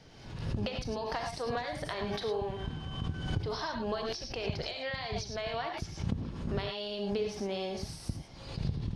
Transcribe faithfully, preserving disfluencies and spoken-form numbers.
get more customers and to to have more chicken, to enlarge my what? My business.